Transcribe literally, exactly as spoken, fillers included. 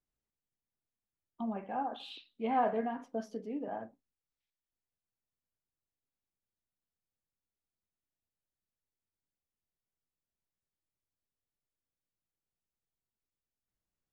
Oh my gosh. Yeah, they're not supposed to do that.